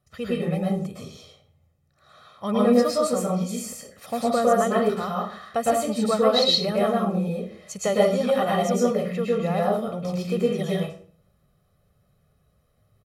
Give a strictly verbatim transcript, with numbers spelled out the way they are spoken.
prix de l'humanité. En mille neuf cent soixante-dix, Françoise Malétra passait une soirée chez Bernard Mounier, c'est-à-dire à la Maison de la Culture du Havre dont il était délivré.